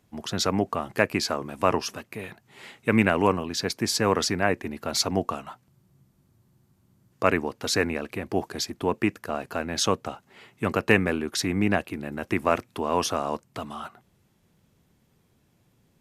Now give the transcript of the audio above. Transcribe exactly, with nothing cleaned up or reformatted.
muksensa mukaan Käkisalmen varusväkeen, ja minä luonnollisesti seurasin äitini kanssa mukana. Pari vuotta sen jälkeen puhkesi tuo pitkäaikainen sota, jonka temmellyksiin minäkin ennätin varttua osaa ottamaan.